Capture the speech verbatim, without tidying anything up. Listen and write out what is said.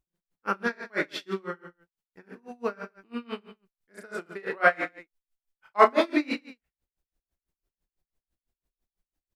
I'm not quite sure. And ooh, uh, mm, this doesn't fit right. Or maybe